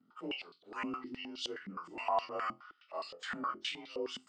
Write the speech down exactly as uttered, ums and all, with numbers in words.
culture, grunge music, Nirvana, uh, Tarantino's